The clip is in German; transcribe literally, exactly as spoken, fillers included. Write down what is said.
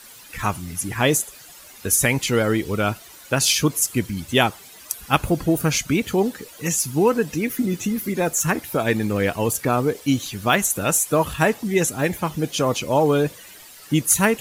Kavli. Sie heißt The Sanctuary oder das Schutzgebiet. Ja, apropos Verspätung, es wurde definitiv wieder Zeit für eine neue Ausgabe. Ich weiß das, doch halten wir es einfach mit George Orwell. Die Zeit